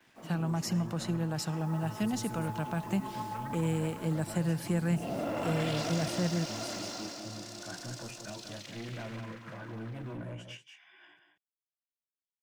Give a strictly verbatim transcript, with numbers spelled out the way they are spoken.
Lo máximo posible las aglomeraciones y por otra parte eh, el hacer el cierre, eh, el hacer el...